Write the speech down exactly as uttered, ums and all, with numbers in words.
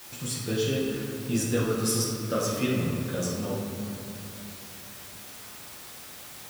Що си беше и сделката с тази фирма, казах много.